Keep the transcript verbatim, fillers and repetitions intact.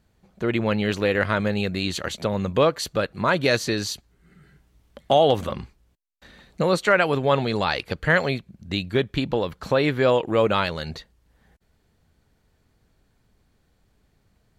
thirty-one years later, how many of these are still in the books, but my guess is all of them. Now let's start out with one we like. Apparently, the good people of Clayville, Rhode Island,